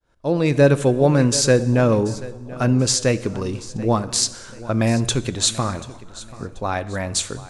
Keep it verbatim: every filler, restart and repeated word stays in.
Only that if a woman said no unmistakably once, a man took it as final, replied Ransford.